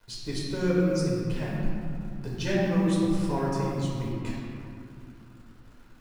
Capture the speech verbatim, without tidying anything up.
Disturbance in camp. The general's authority is weak.